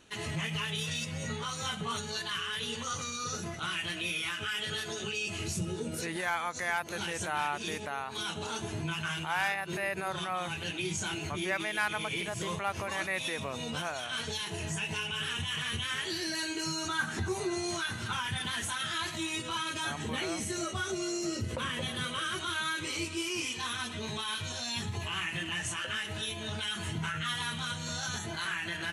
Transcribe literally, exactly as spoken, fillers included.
Sige, oke ate tita, tita. Hai ate Nur Nur. Magyamin na naman kinatimpla ko niya nete po.